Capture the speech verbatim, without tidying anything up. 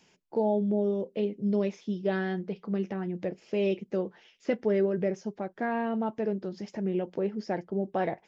cómodo, eh, no es gigante, es como el tamaño perfecto, se puede volver sofá cama, pero entonces también lo puedes usar como para